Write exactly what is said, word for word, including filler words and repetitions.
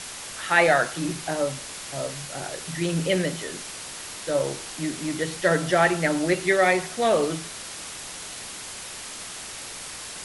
hierarchy of, of uh, dream images. So you, you just start jotting down with your eyes closed